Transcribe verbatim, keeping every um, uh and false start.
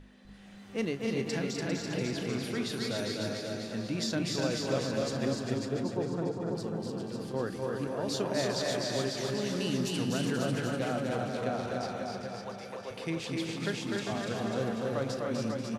In it, it attempts to make the case for a free society and decentralized governance based on biblical principles of authority. He also asks what it truly means to render unto God what is God, what the implications for Christians are, and whether Christ